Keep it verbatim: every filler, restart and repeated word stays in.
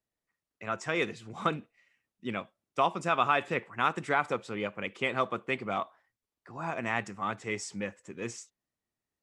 And I'll tell you, there's one, you know, Dolphins have a high pick. We're not at the draft episode yet, but I can't help but think about go out and add Devontae Smith to this